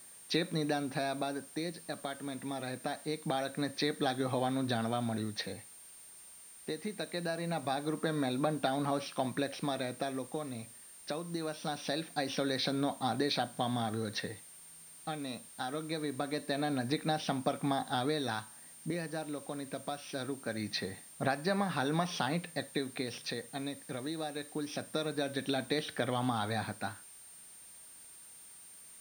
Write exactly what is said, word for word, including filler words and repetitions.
ચેપ નિદાન થયા બાદ તે જ એપાર્ટમેન્ટમાં રહેતા એક બાળકને ચેપ લાગ્યો હોવાનું જાણવા મળ્યું છે. તેથી તકેદારીના ભાગરૂપે મેલબર્ન ટાઉનહાઉસ કોમ્પ્લેક્સમાં રહેતા લોકોને ચૌદ દિવસના સેલ્ફ આઇસોલેશનનો આદેશ આપવામાં આવ્યો છે અને આરોગ્ય વિભાગે તેના નજીકના સંપર્કમાં આવેલા બે હજાર લોકોની તપાસ શરૂ કરી છે. રાજ્યમાં હાલમાં સાહીઠ એક્ટિવ કેસ છે અને રવિવારે કુલ સત્તર હજાર જેટલા ટેસ્ટ કરવામાં આવ્યા હતા.